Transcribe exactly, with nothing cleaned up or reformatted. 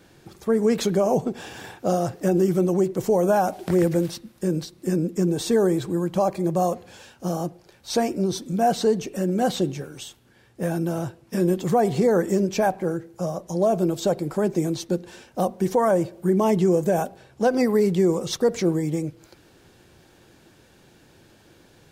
three weeks ago, uh, and even the week before that, we have been in in, in the series, we were talking about uh, Satan's message and messengers. And uh, and it's right here in chapter uh, eleven of Second Corinthians. But uh, before I remind you of that, let me read you a scripture reading